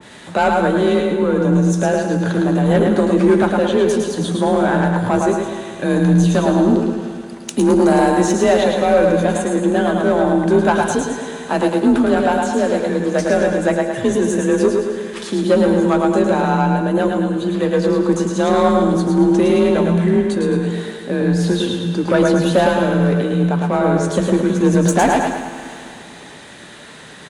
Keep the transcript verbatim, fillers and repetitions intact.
Travailler ou euh, dans des espaces de prix matériel, ou dans des lieux partagés aussi qui sont souvent euh, à la croisée euh, de différents mondes. Et donc on a décidé à chaque fois de faire ces webinaires un peu en deux parties, avec une première partie avec euh, des acteurs et des actrices de ces réseaux qui viennent nous raconter bah, la manière dont ils vivent les réseaux au quotidien, où ils sont montés, leur but, euh, ce de quoi ils sont fiers euh, et parfois euh, ce qui a fait le plus des obstacles.